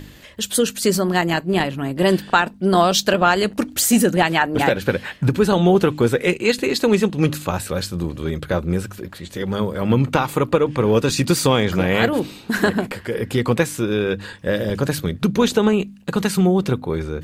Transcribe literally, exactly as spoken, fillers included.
As pessoas precisam de ganhar dinheiro, não é? Grande parte de nós trabalha porque precisa de ganhar dinheiro. Mas espera, espera. Depois há uma outra coisa. Este, este é um exemplo muito fácil, este do, do empregado de mesa, que, que isto é uma, é uma metáfora para, para outras situações, claro. Não é? Que, que, que acontece, uh, acontece muito. Depois também acontece uma outra coisa.